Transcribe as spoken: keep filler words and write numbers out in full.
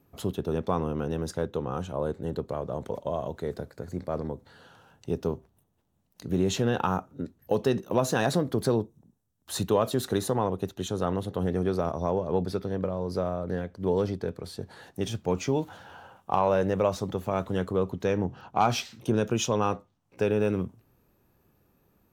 absolútne to neplánujeme, neviem, skade to máš, ale nie je to pravda. On povedal, OK, tak, tak tým pádom je to vyriešené. A odtedy, vlastne ja som tú celú situáciu s Chrisom, alebo keď prišiel za mnou, som to hneď hodil za hlavu a vôbec sa to nebral za nejak dôležité, proste niečo počul, ale nebral som to fakt ako nejakú veľkú tému. Až kým neprišlo na ten jeden